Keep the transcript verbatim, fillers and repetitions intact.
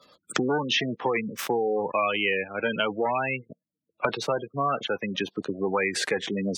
launching point for our year. I don't know why I decided March. I think just because of the way scheduling has